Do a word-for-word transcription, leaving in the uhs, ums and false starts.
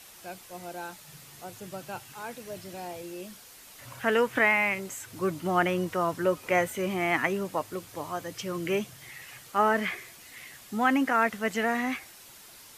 का कोहरा और सुबह का आठ बज रहा है ये। Hello friends, good morning. तो आप लोग कैसे हैं? आई होप आप लोग बहुत अच्छे होंगे। और मॉर्निंग का आठ बज रहा है